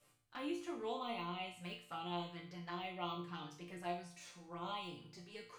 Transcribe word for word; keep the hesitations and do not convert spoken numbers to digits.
I used to roll my eyes, make fun of, and deny rom-coms because I was trying to be a